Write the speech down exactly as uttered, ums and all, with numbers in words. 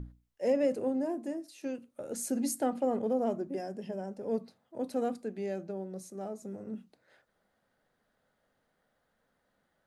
Evet, o nerede? Şu e, Sırbistan falan oralarda bir yerde herhalde. O, o tarafta bir yerde olması lazım onun.